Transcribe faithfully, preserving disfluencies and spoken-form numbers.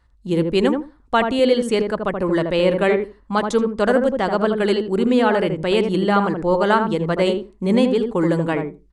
இருப்பினும், பட்டியலில் சேர்க்கப்பட்டுள்ள பெயர்கள் மற்றும் தொடர்புத் தகவல்களில் உரிமையாளரின் பெயர் இல்லாமல் போகலாம் என்பதை நினைவில் கொள்ளுங்கள்.